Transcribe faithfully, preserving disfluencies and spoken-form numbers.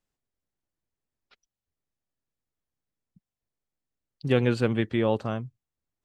Youngest M V P all time.